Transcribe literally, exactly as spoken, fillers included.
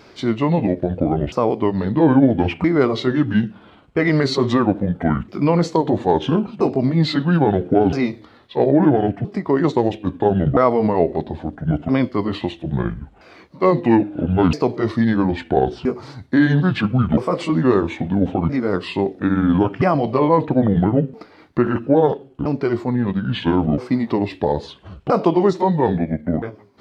Sì, il giorno dopo ancora non stavo dormendo, avevo da scrivere alla Serie B per il Messaggero punto it. Non è stato facile, dopo mi inseguivano quasi, so, volevano tutti, io stavo aspettando un bravo omeopata, fortunatamente adesso sto meglio. Tanto ormai sto per finire lo spazio e invece Guido lo faccio diverso, devo fare diverso e la chiamo dall'altro numero perché qua è un telefonino di riserva, ho finito lo spazio. Tanto dove sta andando, dottore?